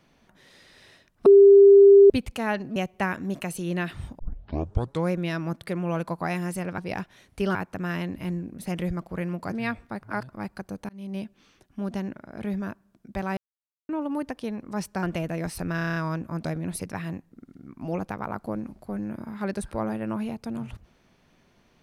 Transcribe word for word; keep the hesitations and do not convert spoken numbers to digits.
Pitkään miettää, mikä siinä on toimia, mutta kyllä mulla oli koko ajan ihan selvä vielä tila, että mä en, en sen ryhmäkurin mukaisia, vaikka, vaikka tota, niin, niin, muuten ryhmäpelaaja on ollut muitakin vastaanteita, jossa mä oon, oon toiminut sit vähän muulla tavalla kuin, kuin hallituspuolueiden ohjeet on ollut.